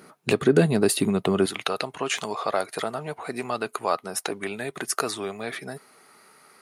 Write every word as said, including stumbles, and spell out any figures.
Для придания достигнутым результатам прочного характера нам необходимо адекватное, стабильное и предсказуемое финансирование.